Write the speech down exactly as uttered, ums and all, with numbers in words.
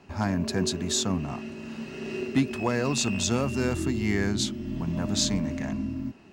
high-intensity sonar. Beaked whales observed there for years were never seen again.